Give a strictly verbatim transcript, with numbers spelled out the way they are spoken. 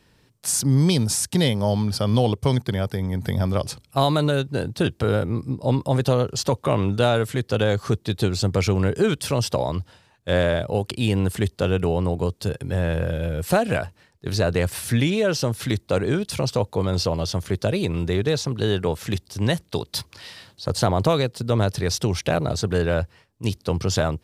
minskning om så här, nollpunkten är att ingenting händer alls? Ja, men typ om, om vi tar Stockholm, där flyttade sjuttio tusen personer ut från stan eh, och in flyttade då något eh, färre. Det vill säga det är fler som flyttar ut från Stockholm än sådana som flyttar in. Det är ju det som blir då flyttnettot. Så att sammantaget de här tre storstäderna så blir det nitton procent